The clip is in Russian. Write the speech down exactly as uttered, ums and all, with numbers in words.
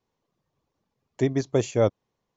Ты беспощадна.